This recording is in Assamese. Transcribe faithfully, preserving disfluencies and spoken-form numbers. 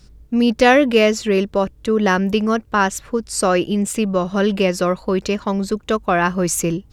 মিটাৰ গেজ ৰে'লপথটো লামডিঙত পাঁচ ফুট ছয় ইঞ্চি বহল গেজৰ সৈতে সংযুক্ত কৰা হৈছিল।